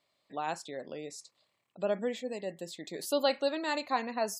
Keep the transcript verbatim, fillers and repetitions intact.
last year at least. But I'm pretty sure they did this year too. So, like, Liv and Maddie kind of has